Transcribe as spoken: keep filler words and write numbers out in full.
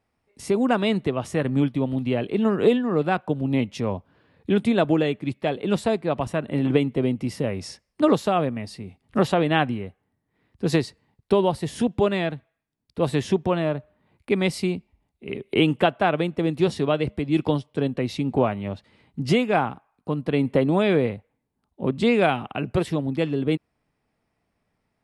seguramente va a ser mi último mundial. Él no, él no lo da como un hecho. Él no tiene la bola de cristal. Él no sabe qué va a pasar en el veinte veintiséis. No lo sabe Messi. No lo sabe nadie. Entonces, todo hace suponer, todo hace suponer que Messi eh, en Qatar veinte veintidós se va a despedir con treinta y cinco años. Llega con treinta y nueve o llega al próximo mundial del veinte